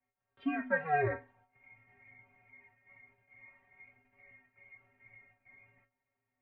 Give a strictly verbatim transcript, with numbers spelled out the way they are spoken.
Cheer for her.